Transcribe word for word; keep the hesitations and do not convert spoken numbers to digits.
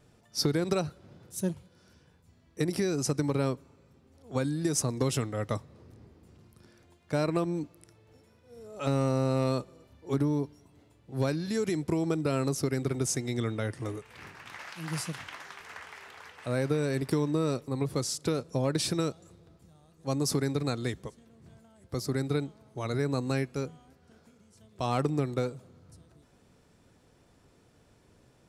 Surendra sir, എനിക്ക് സത്യം പറഞ്ഞാൽ വലിയ സന്തോഷമുണ്ട് കേട്ടോ. കാരണം ഒരു വലിയൊരു ഇമ്പ്രൂവ്മെൻ്റാണ് സുരേന്ദ്രൻ്റെ സിംഗിങ്ങിൽ ഉണ്ടായിട്ടുള്ളത്. അതായത് എനിക്ക് തോന്നുന്നു നമ്മൾ ഫസ്റ്റ് ഓഡിഷന് വന്ന സുരേന്ദ്രനല്ല ഇപ്പം. ഇപ്പം സുരേന്ദ്രൻ വളരെ നന്നായിട്ട് പാടുന്നുണ്ട്.